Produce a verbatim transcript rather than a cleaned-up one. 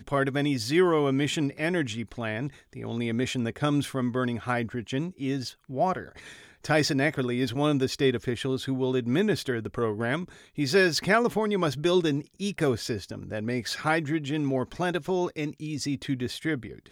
Part of any zero-emission energy plan, the only emission that comes from burning hydrogen is water. Tyson Eckerly is one of the state officials who will administer the program. He says California must build an ecosystem that makes hydrogen more plentiful and easy to distribute.